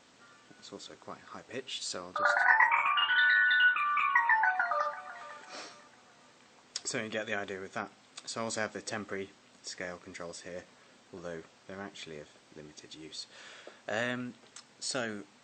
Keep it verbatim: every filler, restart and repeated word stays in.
It's also quite high pitched, so I'll just... So you get the idea with that. So I also have the temporary scale controls here, although they're actually of limited use. Um, so